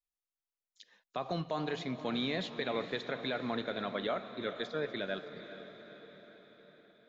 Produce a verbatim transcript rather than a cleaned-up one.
Va compondre simfonies per a l'Orquestra Filharmònica de Nova York i l'Orquestra de Filadèlfia.